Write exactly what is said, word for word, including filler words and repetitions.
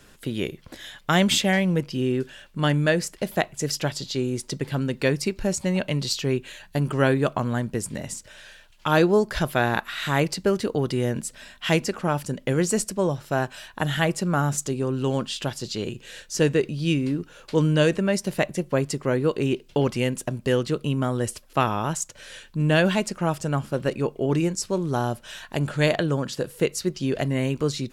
for you. I'm sharing with you my most effective strategies to become the go-to person in your industry and grow your online business. I will cover how to build your audience, how to craft an irresistible offer, and how to master your launch strategy so that you will know the most effective way to grow your e- audience and build your email list fast, know how to craft an offer that your audience will love, and create a launch that fits with you and enables you